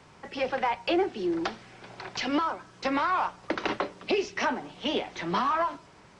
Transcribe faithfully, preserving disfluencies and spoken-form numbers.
Appear for that interview tomorrow. Tomorrow? He's coming here tomorrow?